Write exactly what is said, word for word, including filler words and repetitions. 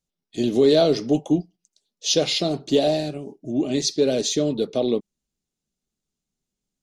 Il voyage beaucoup, cherchant pierres ou inspiration de par le monde.